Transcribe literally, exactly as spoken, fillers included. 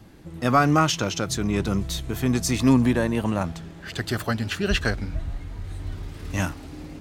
Er war in Marschta stationiert und befindet sich nun wieder in Ihrem Land. Steckt Ihr Freund in Schwierigkeiten? Ja.